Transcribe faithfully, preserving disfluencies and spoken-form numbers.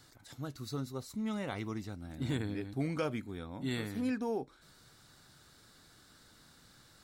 정말 두 선수가 숙명의 라이벌이잖아요. 예. 동갑이고요. 예. 생일도